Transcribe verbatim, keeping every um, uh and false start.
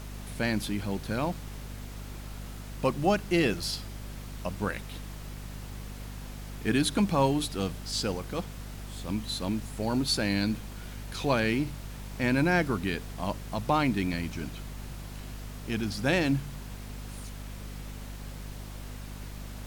fancy hotel. But what is a brick? It is composed of silica, some, some form of sand, clay, and an aggregate, a, a binding agent. It is then